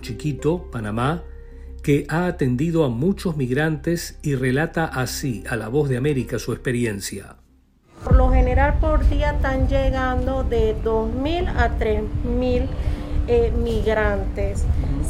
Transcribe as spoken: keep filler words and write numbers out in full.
chiquito, Panamá, que ha atendido a muchos migrantes y relata así a La Voz de América su experiencia. Por lo general por día están llegando de dos mil a tres mil eh, migrantes.